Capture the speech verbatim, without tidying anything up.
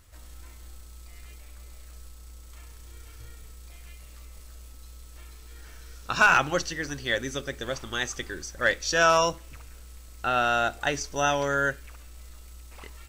Aha! More stickers in here. These look like the rest of my stickers. Alright, shell, uh, ice flower,